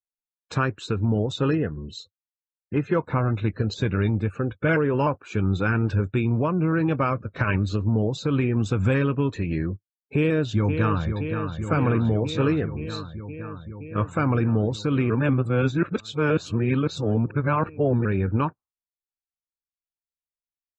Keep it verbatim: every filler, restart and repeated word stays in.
Types of mausoleums. If you're currently considering different burial options and have been wondering about the kinds of mausoleums available to you, here's your guide. Family mausoleums. A family mausoleum remembers not